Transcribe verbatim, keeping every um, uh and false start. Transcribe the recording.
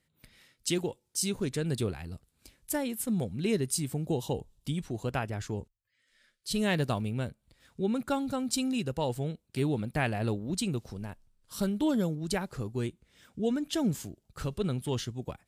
结果机会真的就来了。在一次猛烈的季风过后，迪普和大家说，亲爱的岛民们，我们刚刚经历的暴风给我们带来了无尽的苦难，很多人无家可归，我们政府可不能坐视不管，